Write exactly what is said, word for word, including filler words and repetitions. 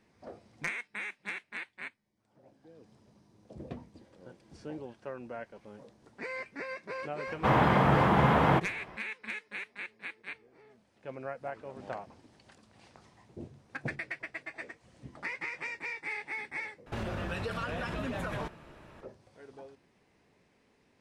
Good. That single turned back, I think. Now they're coming, coming right back over top. Right above it.